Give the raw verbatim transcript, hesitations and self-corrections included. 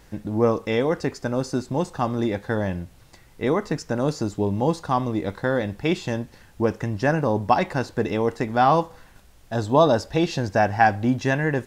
will aortic stenosis most commonly occur in? Aortic stenosis will most commonly occur in patients with congenital bicuspid aortic valve, as well as patients that have degenerative